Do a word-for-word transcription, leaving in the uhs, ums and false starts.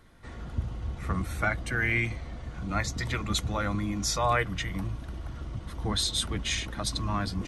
From factory, a nice digital display on the inside, which you can of course switch, customize and